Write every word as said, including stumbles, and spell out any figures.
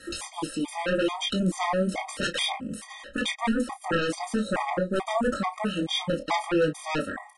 species have reaction signs exhibitions, which are necessary to supply with all the comprehension of every observer.